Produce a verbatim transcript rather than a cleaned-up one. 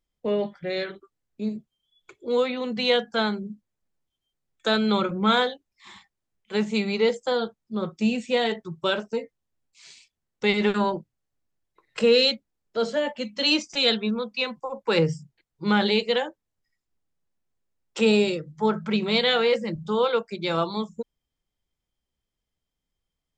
puedo creerlo. Y hoy un día tan, tan normal, recibir esta noticia de tu parte, pero qué, o sea, qué triste y al mismo tiempo, pues, me alegra que por primera vez en todo lo que llevamos